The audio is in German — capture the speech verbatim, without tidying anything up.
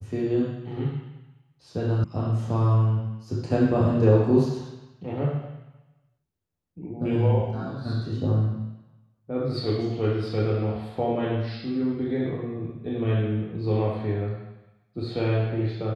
Ferien. Mhm. Das wäre dann Anfang September, Ende August. Aha. Ähm, Ja, da könnte das, ich dann, ja, das wäre gut, weil das wäre dann noch vor meinem Studiumbeginn und in meinen Sommerferien. Das wäre eigentlich dann